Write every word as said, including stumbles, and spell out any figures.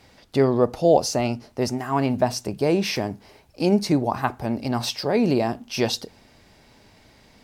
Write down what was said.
do a report saying there's now an investigation into what happened in Australia just